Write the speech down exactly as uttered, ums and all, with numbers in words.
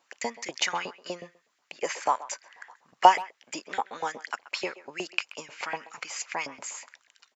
tend to join in the assault, but did not want to appear weak in front of his friends.